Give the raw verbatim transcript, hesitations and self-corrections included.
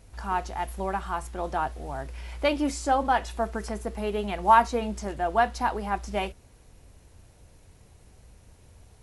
Koch at florida hospital dot org. Thank you so much for participating and watching to the web chat we have today.